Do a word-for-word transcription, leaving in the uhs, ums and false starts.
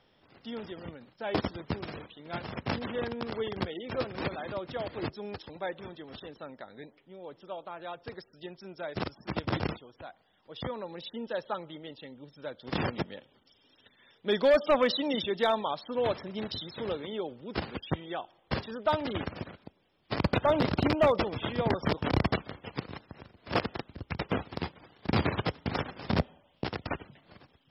弟兄姐妹们，再一次的祝你们平安。今天为每一个能够来到教会中崇拜弟兄姐妹献上感恩，因为我知道大家这个时间正在是世界杯足球赛。我希望我们心在上帝面前，如是在足球里面。美国社会心理学家马斯洛曾经提出了人有五种的需要。其实当你当你听到这种需要的时候，